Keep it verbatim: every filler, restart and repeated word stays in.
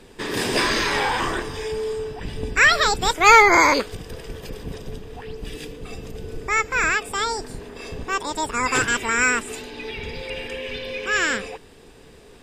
I hate this room! For fuck's sake! But it is over at last.